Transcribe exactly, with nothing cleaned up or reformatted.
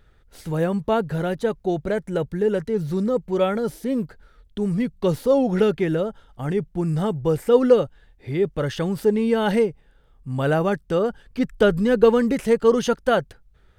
स्वयंपाकघराच्या कोपऱ्यात लपलेलं ते जुनंपुराणं सिंक तुम्ही कसं उघडं केलं आणि पुन्हा बसवलं हे प्रशंसनीय आहे. मला वाटतं की तज्ज्ञ गवंडीच हे करू शकतात.